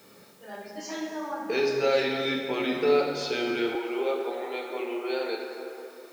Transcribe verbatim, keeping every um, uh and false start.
Ez da irudi polita zeure burua komuneko lurrean ez.